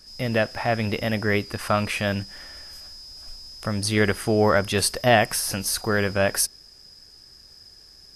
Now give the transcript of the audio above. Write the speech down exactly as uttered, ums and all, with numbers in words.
end up having to integrate the function from zero to four of just x, since square root of x